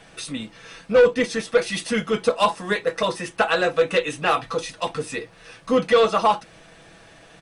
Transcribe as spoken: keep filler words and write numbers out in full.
me. No disrespect, she's too good to offer it. The closest that I'll ever get is now because she's opposite. Good girls are hot.